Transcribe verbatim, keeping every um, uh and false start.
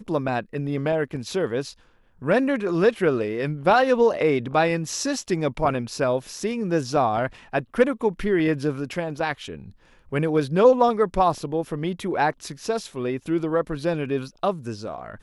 diplomat in the American service, rendered literally invaluable aid by insisting upon himself seeing the Tsar at critical periods of the transaction, when it was no longer possible for me to act successfully through the representatives of the Tsar,